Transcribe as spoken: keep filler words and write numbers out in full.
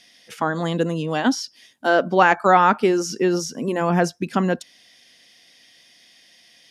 farmland in the U S. Uh, BlackRock is, is, you know, has become notorious